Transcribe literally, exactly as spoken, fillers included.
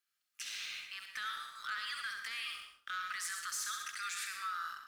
Então, ainda tem a apresentação, porque hoje foi uma,